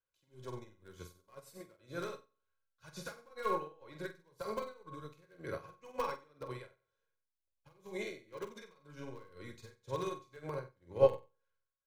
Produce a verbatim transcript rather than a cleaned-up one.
김효정님 보내주셨습니다. 맞습니다. 이제는 같이 쌍방향으로 인터랙티브 쌍방향으로 노력해야 됩니다. 한쪽만 아이디어한다고 이게 방송이 여러분들이 만들어주는 거예요. 이게 제, 저는 진행만 할 뿐이고